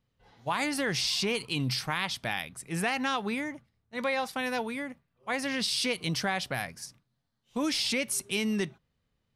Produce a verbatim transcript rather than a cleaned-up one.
Why is there shit in trash bags? Is that not weird? Anybody else finding that weird? Why is there just shit in trash bags? Who shits in the